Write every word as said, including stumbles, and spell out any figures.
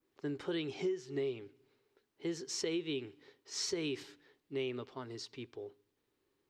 than putting his name, his saving, safe name upon his people.